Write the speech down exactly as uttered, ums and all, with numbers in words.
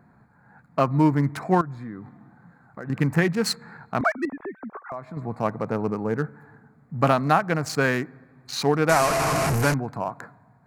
of moving towards you. Are you contagious? I might need to take some precautions. We'll talk about that a little bit later. But I'm not going to say, sort it out, then we'll talk.